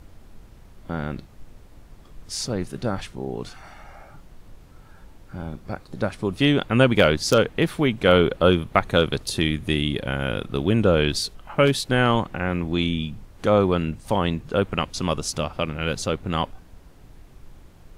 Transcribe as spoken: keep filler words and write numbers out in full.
and save the dashboard. Uh, back to the dashboard view, and there we go. So if we go over back over to the uh, the Windows host now, and we go and find open up some other stuff. I don't know. Let's open up